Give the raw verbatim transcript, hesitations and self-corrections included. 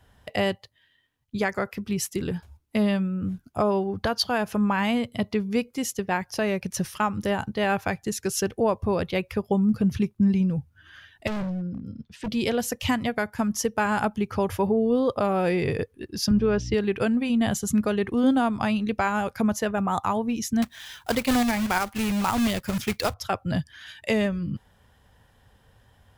at jeg godt kan blive stille. Øhm, og der tror jeg for mig, at det vigtigste værktøj, jeg kan tage frem der, det er faktisk at sætte ord på, at jeg ikke kan rumme konflikten lige nu. Øhm, fordi ellers så kan jeg godt komme til bare at blive kort for hovedet, og øh, som du også siger, lidt undvigende, altså sådan går lidt udenom, og egentlig bare kommer til at være meget afvisende, og det kan nogle gange bare blive meget mere konfliktoptrappende. Øhm,